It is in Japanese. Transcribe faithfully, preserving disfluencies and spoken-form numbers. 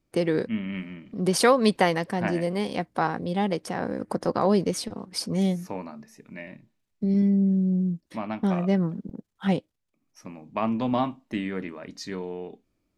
てるうんうんでしょみたいなうん。はい。感じでね、やっぱ見られちゃうことが多いでしょうしね。そうなんですよね。うーん。まあなんか、まあでも、はい。そのバンドマンっていうよりは一応